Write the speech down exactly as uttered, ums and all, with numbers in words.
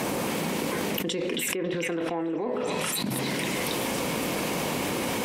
which is given to us in the form of the book.